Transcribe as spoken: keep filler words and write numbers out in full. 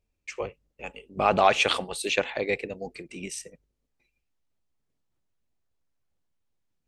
شويه يعني، بعد عشرة خمستاشر حاجه كده ممكن تيجي السينما.